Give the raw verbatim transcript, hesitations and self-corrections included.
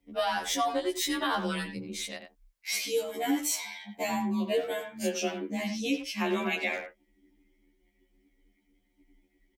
و شامل چه مواردی میشه؟ خیانت در واقع من در یک کلام اگر